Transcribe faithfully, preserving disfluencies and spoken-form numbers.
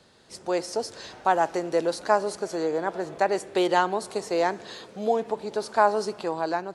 dispuestos para atender los casos que se lleguen a presentar. Esperamos que sean muy poquitos casos y que ojalá no